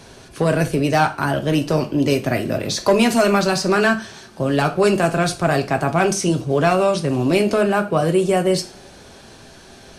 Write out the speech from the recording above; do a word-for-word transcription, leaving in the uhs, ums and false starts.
fue recibida al grito de traidores. Comienza además la semana con la cuenta atrás para el catapán sin jurados, de momento en la cuadrilla de